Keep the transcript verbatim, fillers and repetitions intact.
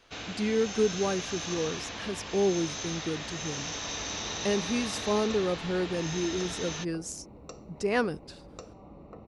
dear good wife of yours has always been good to him, and he's fonder of her than he is of his... Damn it.